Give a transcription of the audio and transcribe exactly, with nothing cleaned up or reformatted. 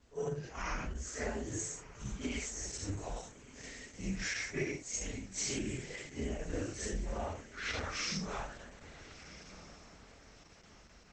und Hansgans ist noch die Spezialität der Wirtin war Schaschma.